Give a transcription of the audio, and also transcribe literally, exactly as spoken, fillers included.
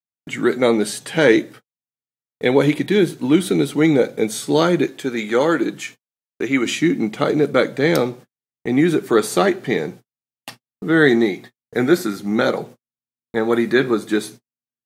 written on this tape. And what he could do is loosen this wing nut and slide it to the yardage that he was shooting, tighten it back down, and use it for a sight pin. Very neat. And this is metal. And what he did was just